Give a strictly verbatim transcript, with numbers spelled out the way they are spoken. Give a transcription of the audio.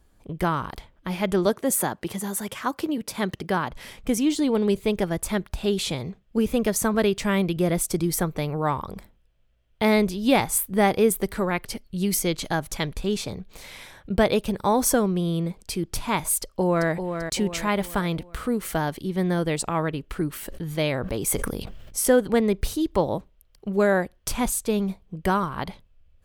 God. I had to look this up because I was like, how can you tempt God? Because usually when we think of a temptation, we think of somebody trying to get us to do something wrong. And yes, that is the correct usage of temptation. But it can also mean to test or, or to or, try to or, find or. proof of, even though there's already proof there, basically. So when the people were testing God,